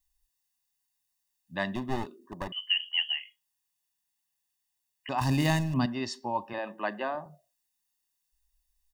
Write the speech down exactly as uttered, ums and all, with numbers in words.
dan juga kebajikan nilai. Keahlian Majlis Perwakilan Pelajar